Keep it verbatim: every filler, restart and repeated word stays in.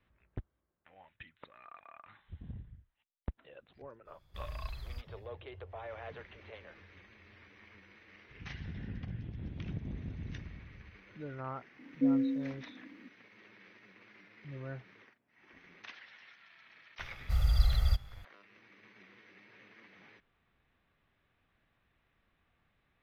I want pizza. Yeah, it's warming up. We need to locate the biohazard container. They're not downstairs. Anywhere.